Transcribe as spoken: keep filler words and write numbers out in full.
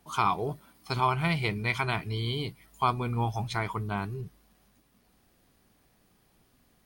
พวกเขาสะท้อนให้เห็นในขณะนี้ความมึนงงของชายคนนั้น